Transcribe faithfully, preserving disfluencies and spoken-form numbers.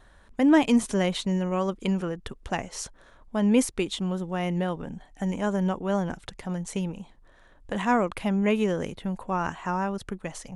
When my installation in the role of invalid took place, one Miss Beecham was away in Melbourne, and the other not well enough to come and see me, but Harold came regularly to inquire how I was progressing.